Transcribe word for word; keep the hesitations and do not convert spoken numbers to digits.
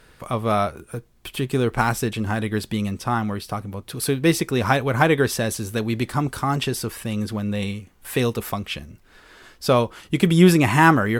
of a, a particular passage in Heidegger's Being and Time where he's talking about tools. So basically what Heidegger says is that we become conscious of things when they fail to function. So you could be using a hammer. You're